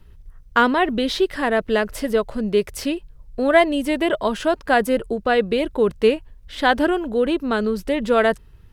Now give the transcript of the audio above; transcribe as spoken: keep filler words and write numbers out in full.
আমার বেশি খারাপ লাগছে যখন দেখছি, ওঁরা নিজেদের অসৎ কাজের উপায় বের করতে সাধারণ গরীব মানুষদের জড়াচ্ছে।